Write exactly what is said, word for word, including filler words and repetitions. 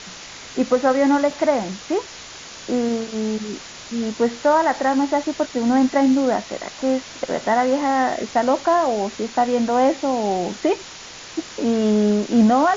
Y pues obvio no le creen, ¿sí? Y, y pues toda la trama es así porque uno entra en duda, ¿será que es, de verdad la vieja está loca o si está viendo eso o sí? Y, y no, al